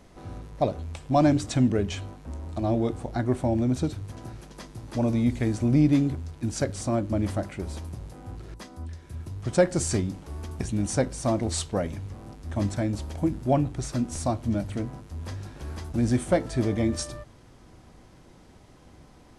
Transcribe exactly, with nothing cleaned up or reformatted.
Hello, my name's Tim Bridge and I work for Agrifarm Limited, one of the U K's leading insecticide manufacturers. Protector C is an insecticidal spray. It contains zero point one percent cypermethrin and is effective against